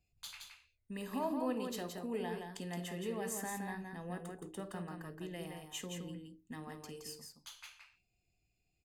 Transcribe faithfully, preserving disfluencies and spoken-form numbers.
Mihogo ni chakula kinacholiwa sana na watu kutoka makabila ya Acholi na Wateso.